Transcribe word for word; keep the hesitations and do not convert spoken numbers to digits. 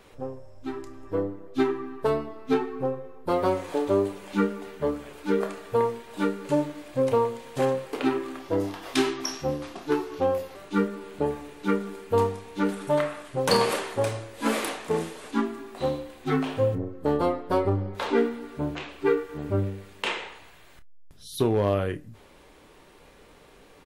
So I